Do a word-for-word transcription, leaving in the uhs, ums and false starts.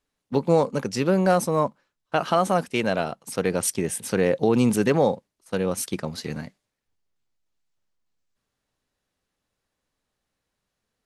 僕もなんか自分がその、は話さなくていいならそれが好きです。それ、大人数でもそれは好きかもしれない。